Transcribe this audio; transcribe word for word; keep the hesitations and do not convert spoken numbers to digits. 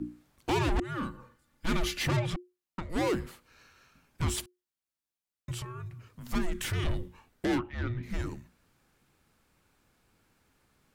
One of you and his chosen wife is concerned, they too are in him.